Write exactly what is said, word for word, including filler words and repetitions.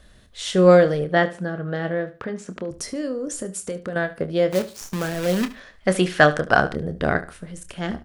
Surely that's not a matter of principle, too, said Stepan Arkadyevitch, smiling, as he felt about in the dark for his cap.